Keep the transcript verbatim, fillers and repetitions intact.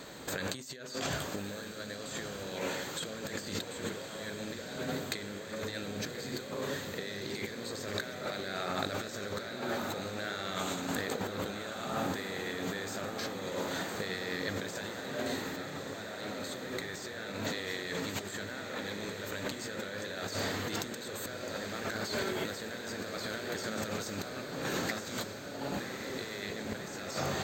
franquicias, un modelo de negocio sumamente exitoso a nivel mundial, que no está teniendo mucho éxito eh, y que queremos acercar a la, a la plaza local como una eh, oportunidad de, de desarrollo eh, empresarial para inversores que desean eh, incursionar en el mundo de la franquicia a través de las distintas ofertas de marcas nacionales e internacionales que se van a estar presentando, así como de eh, empresas